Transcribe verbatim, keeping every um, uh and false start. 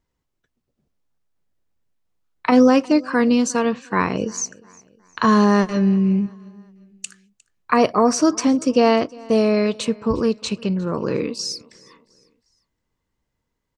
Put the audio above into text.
I like their carne asada fries. Um, I also tend to get their Chipotle chicken rollers.